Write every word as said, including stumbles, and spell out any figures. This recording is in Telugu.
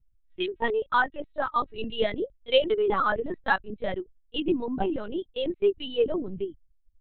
సింఫనీ ఆర్కెస్ట్రా ఆఫ్ ఇండియాని రెండు వేల ఆరులో స్థాపించారు. ఇది ముంబైలోని ఎన్ సి పి ఏలో ఉంది.